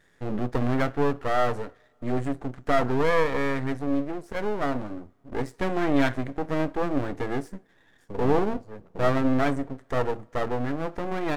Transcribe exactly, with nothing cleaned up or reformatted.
do tamanho da tua casa. E hoje o computador é, é resumido em um celular, mano. Esse tamanho aqui que eu tô falando na tua mãe, entendeu? Ou falando mais de computador, computador mesmo é o tamanho